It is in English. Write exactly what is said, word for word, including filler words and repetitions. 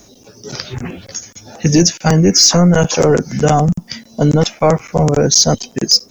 He did find it soon after dawn, and not far from where Saint is.